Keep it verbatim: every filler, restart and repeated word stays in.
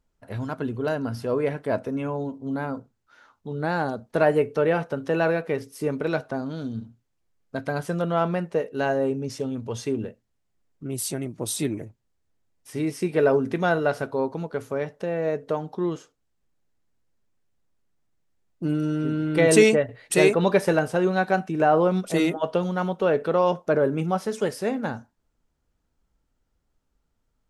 Es una película demasiado vieja que ha tenido un- una, una trayectoria bastante larga que siempre la están, la están haciendo nuevamente, la de Misión Imposible. Misión Imposible. Sí, sí, que la última la sacó como que fue este Tom Cruise, Mm, que él, sí, que, que él sí, como que se lanza de un acantilado en, en sí. moto, en una moto de cross, pero él mismo hace su escena.